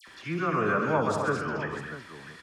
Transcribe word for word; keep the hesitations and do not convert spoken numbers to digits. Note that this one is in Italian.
Girano la nuova stagione.